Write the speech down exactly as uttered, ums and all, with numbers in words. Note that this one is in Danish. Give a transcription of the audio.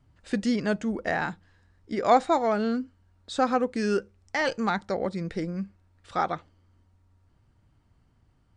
Fordi når du er i offerrollen, så har du givet alt magt over dine penge fra dig.